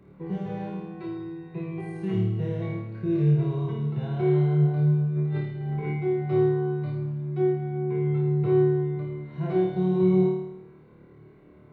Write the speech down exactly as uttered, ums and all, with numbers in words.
ついてくるのだ。